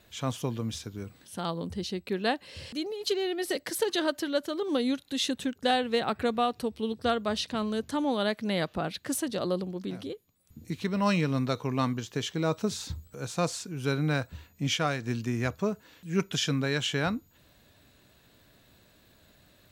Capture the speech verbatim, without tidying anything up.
şanslı olduğumu hissediyorum. Sağ olun, teşekkürler. Dinleyicilerimize kısaca hatırlatalım mı? Yurt Dışı Türkler ve Akraba Topluluklar Başkanlığı tam olarak ne yapar? Kısaca alalım bu bilgiyi. Evet. iki bin on yılında kurulan bir teşkilatız. Esas üzerine inşa edildiği yapı yurt dışında yaşayan